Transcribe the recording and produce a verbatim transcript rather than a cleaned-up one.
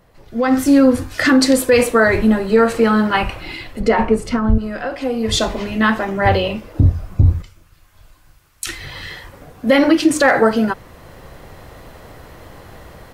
Once you've come to a space where, you know, you're feeling like the deck is telling you, okay, you've shuffled me enough, I'm ready, then we can start working on